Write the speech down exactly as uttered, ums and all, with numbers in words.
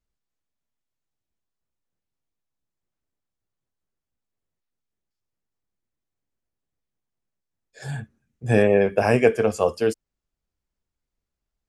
네. 나이가 들어서 어쩔 수